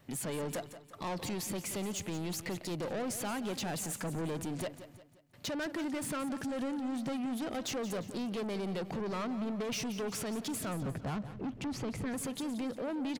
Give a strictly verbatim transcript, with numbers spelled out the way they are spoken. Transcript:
sayıldı. altı yüz seksen üç bin yüz kırk yedi oysa geçersiz kabul edildi. Çanakkale'de sandıkların yüzde yüzü açıldı. İl genelinde kurulan bin beş yüz doksan iki sandıkta üç yüz seksen sekiz bin on bir